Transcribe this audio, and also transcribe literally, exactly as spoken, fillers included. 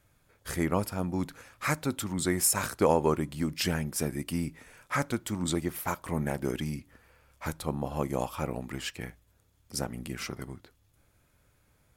خیرات هم بود حتی تو روزای سخت آوارگی و جنگ زدگی، حتی تو روزای فقر و نداری، حتی ماهای آخر عمرش که زمینگیر شده بود.